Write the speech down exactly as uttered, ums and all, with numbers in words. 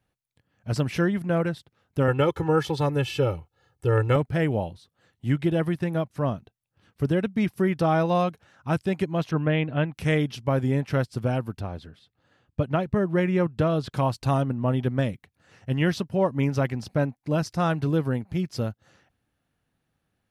As I'm sure you've noticed, there are no commercials on this show. There are no paywalls. You get everything up front. For there to be free dialogue, I think it must remain uncaged by the interests of advertisers. But Nightbird Radio does cost time and money to make, and your support means I can spend less time delivering pizza